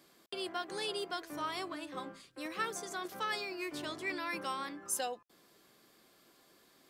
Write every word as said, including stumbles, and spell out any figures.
Ladybug, ladybug, fly away home. Your house is on fire, your children are gone. So